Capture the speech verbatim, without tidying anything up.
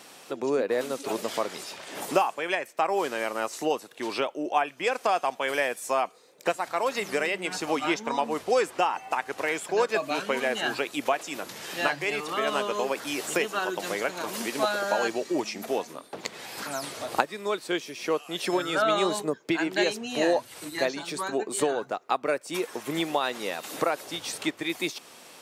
было реально трудно фармить. Да, появляется второй, наверное, слот все-таки уже у Альберта. Там появляется коса коррозии. Вероятнее всего, есть штормовой поезд. Да, так и происходит. Плюс появляется уже и ботинок. На Кэрри теперь она готова и с этим потом поиграть, потому что, видимо, покупала его очень поздно. один ноль все еще счет. Ничего не изменилось, но перевес по количеству золота. Обрати внимание, практически три тысячи.